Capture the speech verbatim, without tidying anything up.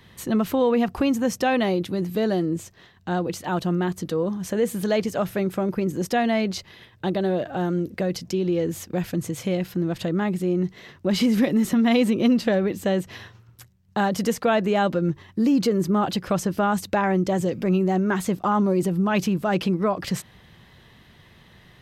So number four, we have Queens of the Stone Age with Villains, uh, which is out on Matador. So this is the latest offering from Queens of the Stone Age. I'm going to um, go to Delia's references here from the Rough Trade magazine, where she's written this amazing intro which says, Uh, to describe the album, legions march across a vast barren desert, bringing their massive armories of mighty Viking rock to...